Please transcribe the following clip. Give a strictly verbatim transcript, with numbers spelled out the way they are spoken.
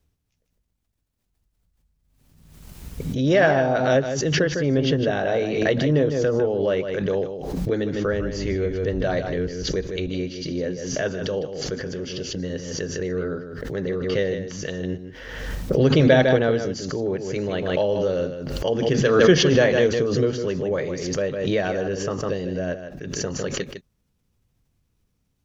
Yeah, uh, it's interesting you mentioned that. I, I do know several like adult women friends who have been diagnosed with A D H D as, as adults because it was just missed as they were when they were kids. And looking back when I was in school, it seemed like all the all the kids that were officially diagnosed, it was mostly boys. But yeah, that is something that it sounds like it